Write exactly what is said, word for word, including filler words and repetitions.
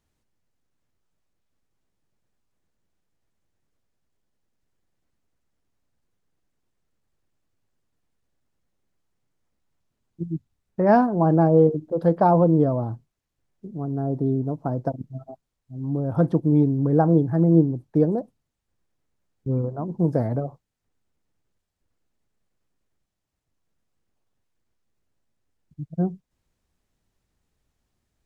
Thế á, ngoài này tôi thấy cao hơn nhiều à. Ngoài này thì nó phải tầm ờ, mười hơn chục nghìn, mười lăm nghìn, hai mươi nghìn một tiếng đấy. Ừ, nó cũng không rẻ đâu. Ừ.